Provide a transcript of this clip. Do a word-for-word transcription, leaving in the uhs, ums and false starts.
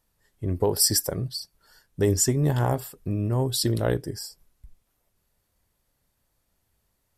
In both systems, the insignia have no similarities.